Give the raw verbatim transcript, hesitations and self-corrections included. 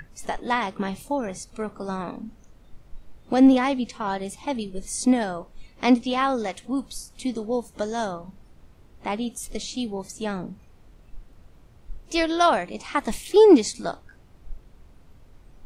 that lag my forest brook along. When the ivy tod is heavy with snow, and the owlet whoops to the wolf below, that eats the she-wolf's young. Dear Lord, it hath a fiendish look!